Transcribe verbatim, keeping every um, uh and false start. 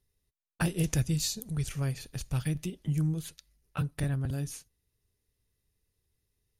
I ate a dish with rice, spaghetti, hummus and caramelized